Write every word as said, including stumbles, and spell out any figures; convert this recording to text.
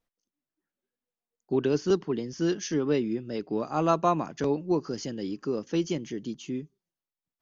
古德斯普林斯是位于美国阿拉巴马州沃克县的一个非建制地区。